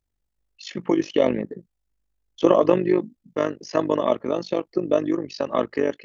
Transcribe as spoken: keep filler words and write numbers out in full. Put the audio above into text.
Hiçbir polis gelmedi. Sonra adam diyor, "Ben sen bana arkadan çarptın." Ben diyorum ki, "Sen arkaya